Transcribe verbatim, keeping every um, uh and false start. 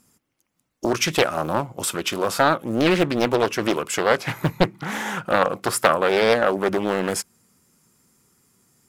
Určite áno, osvedčila sa. Nie, že by nebolo čo vylepšovať. To stále je a uvedomujeme si